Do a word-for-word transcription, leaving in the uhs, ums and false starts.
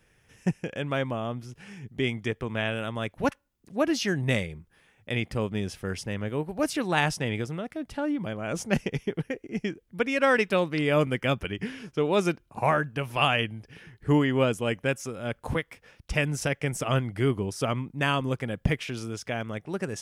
And my mom's being diplomatic. And I'm like, what? What is your name? And he told me his first name. I go, what's your last name? He goes, I'm not going to tell you my last name. But he had already told me he owned the company. So it wasn't hard to find who he was. Like, that's a quick ten seconds on Google. So I'm now I'm looking at pictures of this guy. I'm like, look at this